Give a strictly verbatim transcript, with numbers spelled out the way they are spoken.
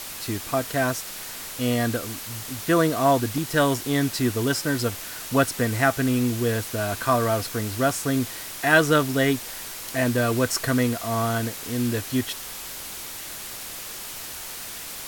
to podcast and filling all the details into the listeners of what's been happening with uh, Colorado Springs Wrestling as of late and uh, what's coming on in the future.